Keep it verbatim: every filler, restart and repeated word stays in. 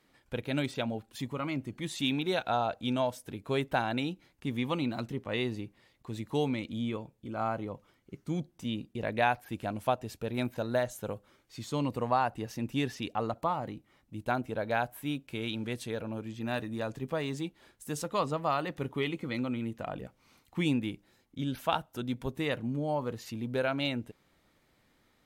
perché noi siamo sicuramente più simili ai nostri coetanei che vivono in altri paesi, così come io, Ilario e tutti i ragazzi che hanno fatto esperienze all'estero si sono trovati a sentirsi alla pari di tanti ragazzi che invece erano originari di altri paesi. Stessa cosa vale per quelli che vengono in Italia. Quindi il fatto di poter muoversi liberamente